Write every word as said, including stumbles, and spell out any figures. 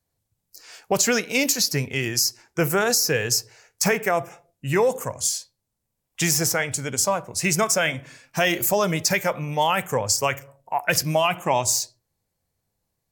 What's really interesting is the verse says, take up your cross. Jesus is saying to the disciples. He's not saying, hey, follow me, take up my cross. Like, it's my cross.